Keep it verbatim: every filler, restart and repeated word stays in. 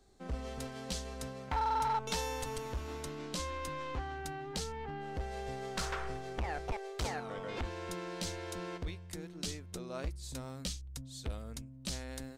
We could leave the lights on, suntan.